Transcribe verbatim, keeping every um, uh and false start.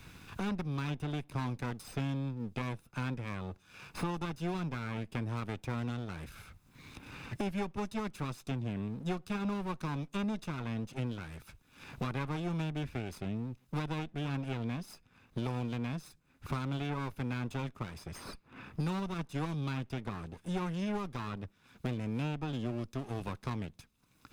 and mightily conquered sin, death, and hell, so that you and I can have eternal life. If you put your trust in him, you can overcome any challenge in life, whatever you may be facing, whether it be an illness, loneliness, family or financial crisis. Know that your mighty God, your hero God, will enable you to overcome it.